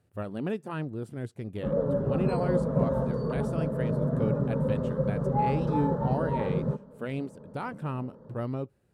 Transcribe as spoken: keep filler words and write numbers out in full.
For a limited time, listeners can get twenty dollars off their best-selling frames with code ADVENTURE. That's A U R A frames dot com, promo